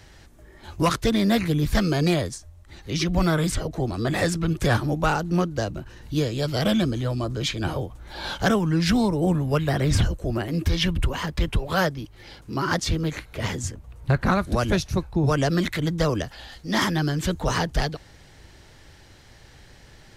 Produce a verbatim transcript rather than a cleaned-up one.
وقت اللي نلقى اللي ثم ناس يجيبونا رئيس حكومه من الحزب نتاعهم وبعد مده يظهر لهم اليوم باش ينهوا راهو الجور ولا رئيس حكومه انت جبته وحطيته غادي ما عادش ملك كحزب هكا عرفت كيفاش تفكوه ولا ملك للدوله. نحن ما نفكوا حتى